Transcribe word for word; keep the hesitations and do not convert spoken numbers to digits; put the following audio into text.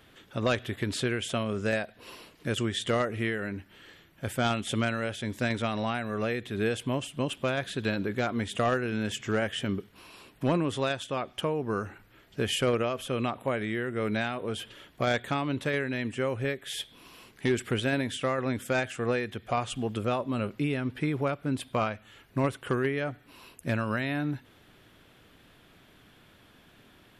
I'd like to consider some of that as we start here, and I found some interesting things online related to this, most most by accident, that got me started in this direction. But one was last October that showed up, so not quite a year ago now. It was by a commentator named Joe Hicks. He was presenting startling facts related to possible development of E M P weapons by North Korea and Iran.